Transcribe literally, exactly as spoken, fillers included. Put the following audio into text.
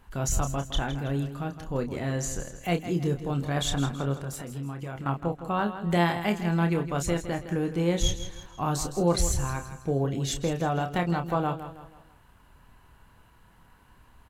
a szabadságaikat, hogy ez egy időpontra essen a Kadotaszegi Magyar Napokkal, de egyre nagyobb az érdeklődés az országból is. Például a tegnap valaki